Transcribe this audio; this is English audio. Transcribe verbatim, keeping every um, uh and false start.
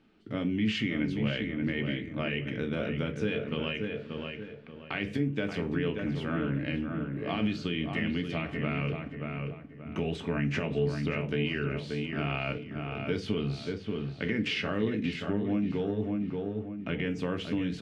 uh, Michigan's way, maybe. Like, uh, that, that's it. But, like, I think that's a real concern. And obviously, Dan, we've talked about goal-scoring troubles throughout the years. Uh, this was, against Charlotte, you scored one goal. Against Arsenal, you